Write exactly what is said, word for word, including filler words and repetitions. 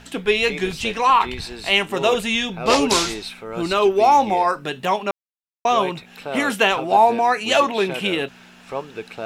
to be a Gucci Glock. And for those of you boomers who know Walmart but don't know phone, here's that Walmart yodeling kid. From the